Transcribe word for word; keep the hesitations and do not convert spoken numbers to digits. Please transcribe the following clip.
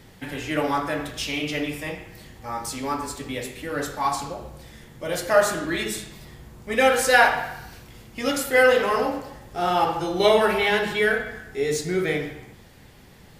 because you don't want them to change anything. Um, so you want this to be as pure as possible. But as Carson breathes, we notice that he looks fairly normal. Um, the lower hand here is moving